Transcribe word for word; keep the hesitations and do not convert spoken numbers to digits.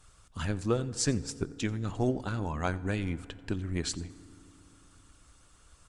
I have learned since that during a whole hour I raved deliriously.